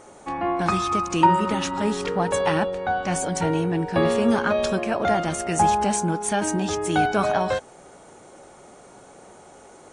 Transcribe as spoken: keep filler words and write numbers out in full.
Berichtet dem widerspricht WhatsApp, das Unternehmen könne Fingerabdrücke oder das Gesicht des Nutzers nicht sehen. Doch auch